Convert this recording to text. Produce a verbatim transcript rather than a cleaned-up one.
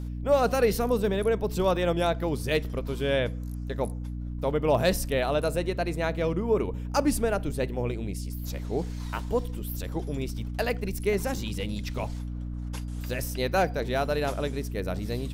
No a tady samozřejmě nebudeme potřebovat jenom nějakou zeď, protože jako to by bylo hezké, ale ta zeď je tady z nějakého důvodu, aby jsme na tu zeď mohli umístit střechu a pod tu střechu umístit elektrické zařízeníčko. Přesně tak, takže já tady dám elektrické zařízeníčko.